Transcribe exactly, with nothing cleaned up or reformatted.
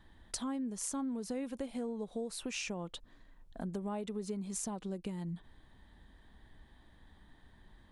Time the sun was over the hill, the horse was shod, and the rider was in his saddle again.